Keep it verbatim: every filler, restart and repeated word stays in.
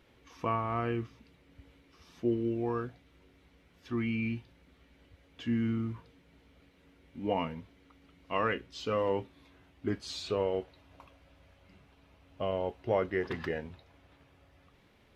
five, four, three, two, one. All right, so let's uh, uh, plug it again.